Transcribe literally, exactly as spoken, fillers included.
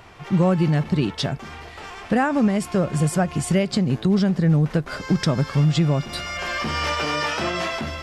Godina priča. Pravo mesto za svaki srećan i tužan trenutak u čovekovom životu.